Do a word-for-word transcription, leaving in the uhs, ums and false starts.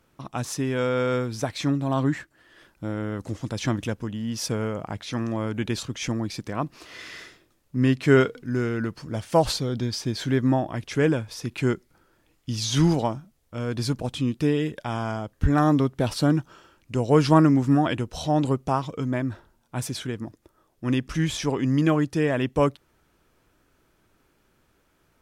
à ces euh, actions dans la rue, euh, confrontation avec la police, euh, actions euh, de destruction, et cetera. Mais que le, le, la force de ces soulèvements actuels, c'est qu'ils ouvrent euh, des opportunités à plein d'autres personnes de rejoindre le mouvement et de prendre part eux-mêmes à ces soulèvements. On n'est plus sur une minorité à l'époque